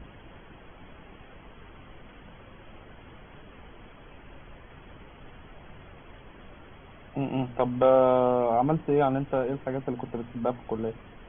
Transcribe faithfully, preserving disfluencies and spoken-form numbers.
م- م. طب آه، عملت ايه يعني؟ انت ايه الحاجات اللي كنت بتحبها في الكلية؟